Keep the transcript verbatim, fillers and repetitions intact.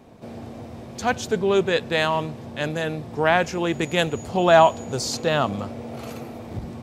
Touch the glue bit down and then gradually begin to pull out the stem.